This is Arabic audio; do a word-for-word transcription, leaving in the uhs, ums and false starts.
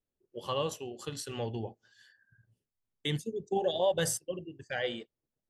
وخلاص وخلص الموضوع. بيمسكوا الكوره اه، بس برضه دفاعيه.